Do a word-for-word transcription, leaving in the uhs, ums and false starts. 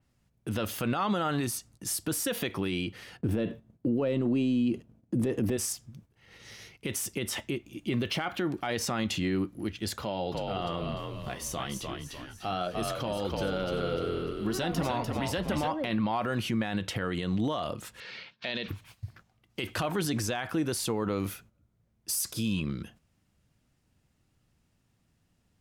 the phenomenon is specifically that when we th- this it's it's it, in the chapter I assigned to you, which is called, called um, um, I assigned to you, uh, it's uh, called, called uh, Resentiment, Resentiment and Modern Humanitarian Love, and it it covers exactly the sort of scheme